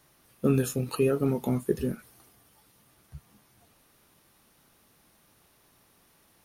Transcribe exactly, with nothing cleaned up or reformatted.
Donde fungía como coanfitrión.